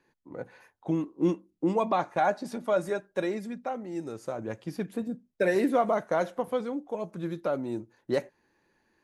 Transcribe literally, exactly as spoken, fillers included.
Com um, um abacate você fazia três vitaminas, sabe? Aqui você precisa de três abacates para fazer um copo de vitamina. E é